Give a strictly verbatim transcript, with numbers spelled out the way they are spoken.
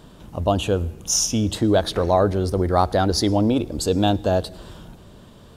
a bunch of C two extra larges that we dropped down to C one mediums. It meant that